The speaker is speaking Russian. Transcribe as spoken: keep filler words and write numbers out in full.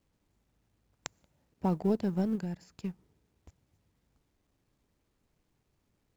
погода в ангарске